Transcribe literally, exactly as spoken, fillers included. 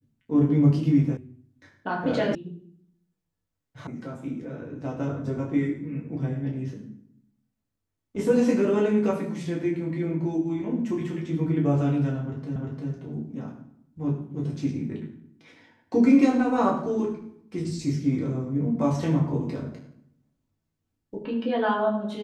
और भी मक्की की भी था। काफी अ, जल्दी। हाँ, काफी अ, ज्यादा जगह पे अम, उगाया मैंने ये सब। इस वजह से घर वाले भी काफी खुश रहते हैं, क्योंकि उनको वो यू नो छोटी छोटी चीजों के लिए बाजार नहीं जाना पड़ता है पड़ता है तो या बहुत बहुत अच्छी चीज है। कुकिंग के अलावा आपको और किस चीज की यू नो पास टाइम आपका और क्या होता है? कुकिंग के अलावा मुझे